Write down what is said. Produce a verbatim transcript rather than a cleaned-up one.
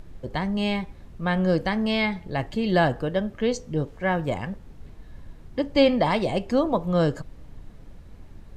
người ta nghe, mà người ta nghe là khi lời của Đấng Christ được rao giảng. Đức tin đã giải cứu một người